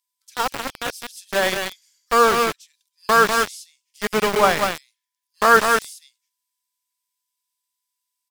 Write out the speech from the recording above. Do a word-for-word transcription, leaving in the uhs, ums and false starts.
Our message today, urgent, mercy, give it away. Mercy.